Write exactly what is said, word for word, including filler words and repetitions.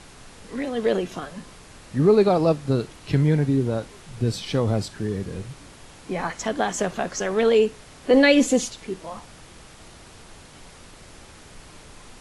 really, really fun. You really gotta love the community that this show has created. Yeah, Ted Lasso folks are really the nicest people.